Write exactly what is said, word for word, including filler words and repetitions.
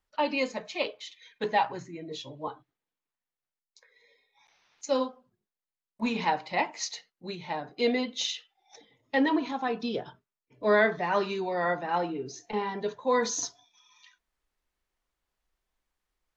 ideas have changed, but that was the initial one. So we have text, we have image, and then we have idea, or our value or our values. And of course,